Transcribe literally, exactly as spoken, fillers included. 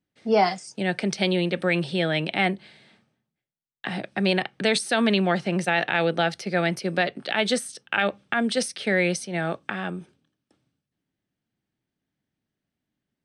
Yes. You know, continuing to bring healing. And I, I mean, there's so many more things I, I would love to go into, but I just, I, I'm just curious, you know, um,